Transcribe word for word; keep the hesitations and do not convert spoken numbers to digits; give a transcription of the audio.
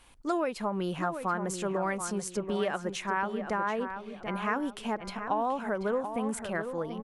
Lori told me how Lori fond Mister Lawrence used to be of the child who died and how he kept all her little things carefully.